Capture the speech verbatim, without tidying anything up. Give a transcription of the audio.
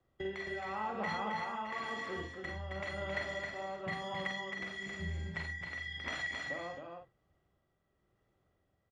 Radha Krishna